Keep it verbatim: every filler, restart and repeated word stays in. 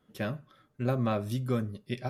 Quint, Lamas, Vigogne et